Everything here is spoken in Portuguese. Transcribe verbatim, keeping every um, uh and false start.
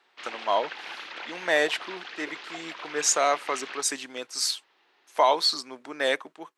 passando mal, e um médico teve que começar a fazer procedimentos falsos no boneco, por,